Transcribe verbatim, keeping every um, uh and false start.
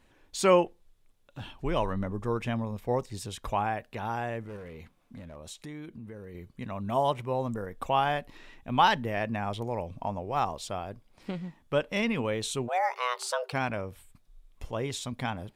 So we all remember George Hamilton the Fourth. He's this quiet guy, very, you know, astute and very, you know, knowledgeable and very quiet. And my dad now is a little on the wild side. But anyway, so we're at some kind of place, some kind of